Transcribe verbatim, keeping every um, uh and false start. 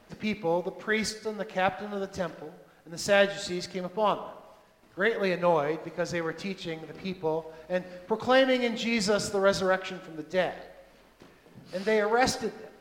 The people, the priests and the captain of the temple, and the Sadducees came upon them, greatly annoyed because they were teaching the people and proclaiming in Jesus the resurrection from the dead. And they arrested them